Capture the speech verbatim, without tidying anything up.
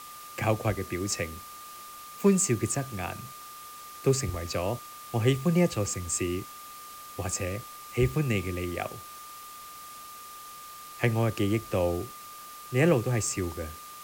搞怪嘅表情、歡笑嘅側顏，都成為咗我喜歡呢一座城市或者喜歡你嘅理由。喺我嘅記憶度，你一路都係笑嘅，